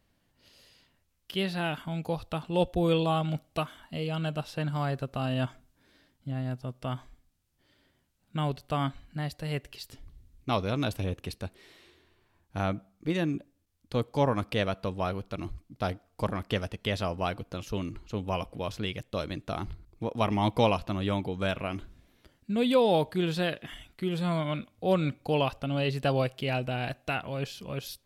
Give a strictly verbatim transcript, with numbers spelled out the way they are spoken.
Kesä on kohta lopuillaan, mutta ei anneta sen haitata ja, ja, ja tota, nautitaan näistä hetkistä. Nautitaan näistä hetkistä. Ää, miten tuo koronakevät on vaikuttanut, tai koronakevät ja kesä on vaikuttanut sun, sun valokuvausliiketoimintaan? Varmaan on kolahtanut jonkun verran. No joo, kyllä se, kyllä se on, on kolahtanut, ei sitä voi kieltää, että olisi, olisi